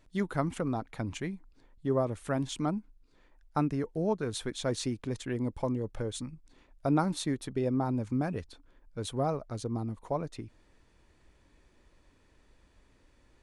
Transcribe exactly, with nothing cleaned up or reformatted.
You come from that country, you are a Frenchman, and the orders which I see glittering upon your person announce you to be a man of merit as well as a man of quality.